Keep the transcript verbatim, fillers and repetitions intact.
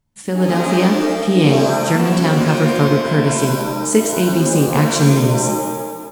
Philadelphia, P A, Germantown cover photo courtesy, six A B C Action News.